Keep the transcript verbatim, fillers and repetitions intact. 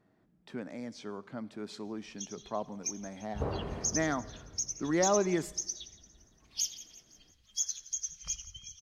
to an answer or come to a solution to a problem that we may have. Now, the reality is